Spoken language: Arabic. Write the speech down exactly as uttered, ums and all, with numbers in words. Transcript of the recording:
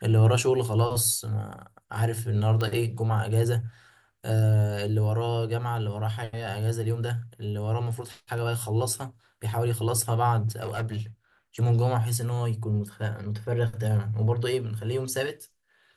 اللي وراه شغل خلاص ما عارف النهارده ايه، الجمعة اجازة. آه اللي وراه جامعة، اللي وراه حاجة اجازة اليوم ده، اللي وراه المفروض حاجة بقى يخلصها، بيحاول يخلصها بعد او قبل يوم الجمعة، بحيث ان هو يكون متخ- متفرغ تماما. وبرضه ايه، بنخليه يوم ثابت